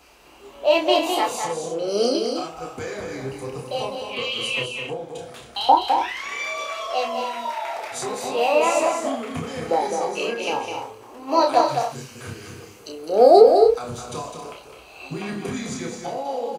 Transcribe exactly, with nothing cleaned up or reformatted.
Emit sashimi. For the fun purpose of smoking. Emit moto. Imo. Will you please give all